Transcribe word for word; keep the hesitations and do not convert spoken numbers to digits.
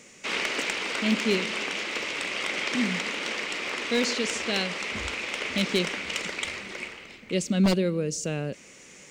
Thank you. First, just, uh, thank you. Yes, my mother was uh,